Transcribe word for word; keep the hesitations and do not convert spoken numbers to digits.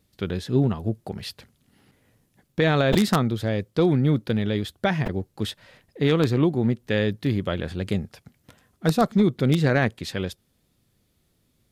õuna kukkumist. Peale lisanduse, et õun Newtonile just pähe kukkus, ei ole see lugu mitte tühipaljas legend. Isaac Newton ise rääkis sellest